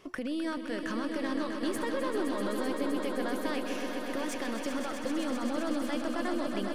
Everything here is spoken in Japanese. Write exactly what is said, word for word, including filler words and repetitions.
クリーンアップ鎌倉のインスタグラムも覗いてみてください。詳しくは後ほど海を守ろうのサイトからもリンク